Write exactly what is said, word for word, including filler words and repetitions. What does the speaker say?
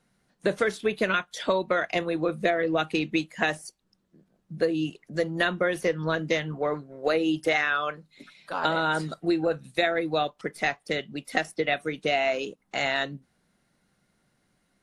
the first week in October, and we were very lucky because the the numbers in London were way down. Got it. Um, we were very well protected. We tested every day, and